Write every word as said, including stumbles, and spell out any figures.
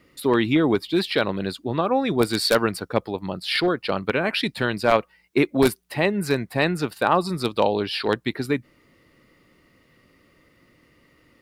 story here with this gentleman is, well, not only was his severance a couple of months short, John, but it actually turns out it was tens and tens of thousands of dollars short because they